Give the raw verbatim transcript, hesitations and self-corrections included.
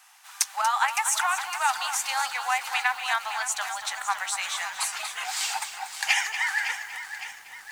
Well, I guess talking about me stealing your wife may not be on the list of legit conversations.